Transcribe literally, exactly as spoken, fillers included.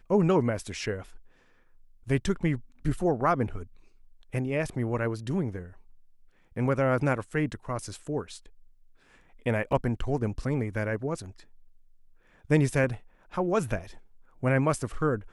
"Oh no, Master Sheriff. They took me before Robin Hood, and he asked me what I was doing there, and whether I was not afraid to cross his forest. And I up and told him plainly that I wasn't. Then he said, 'How was that, when I must have heard